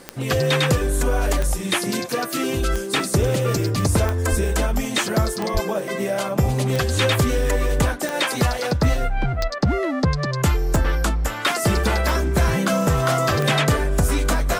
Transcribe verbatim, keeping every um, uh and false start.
Yes, why I see see coffee. She say, Bisa, say that me shrunk small boy. They are moving, chef, yeah, not that I appear. See Kakanta, I know. See Kakanta,